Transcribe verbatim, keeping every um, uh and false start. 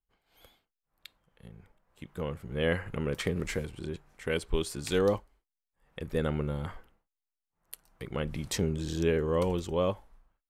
and keep going from there. And I'm going to change my transpos transpose to zero, and then I'm going to make my detune zero as well.